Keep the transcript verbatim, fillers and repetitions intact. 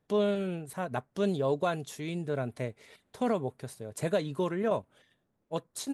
나쁜 사, 나쁜 여관 주인들한테 털어먹혔어요. 제가 이거를요, 어,